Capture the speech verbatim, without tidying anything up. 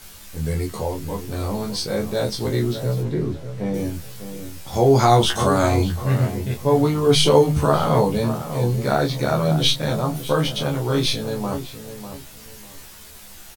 And then he called Bucknell and said that's what he was going to do. And whole house crying. But we were so proud. And, and guys, you got to understand, I'm first generation in my